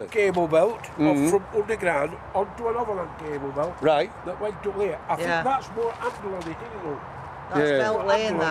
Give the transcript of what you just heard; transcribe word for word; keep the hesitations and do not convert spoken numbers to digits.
cable belt mm-hmm. from underground onto an overland cable belt. Right. That went up there. I yeah. think that's more ambulance, you know. That's yeah. belt lane, that.